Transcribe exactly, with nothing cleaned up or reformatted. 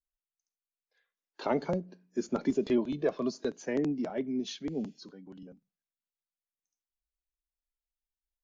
Krankheit ist nach dieser Theorie der Verlust der Zellen, die eigene Schwingung zu regulieren.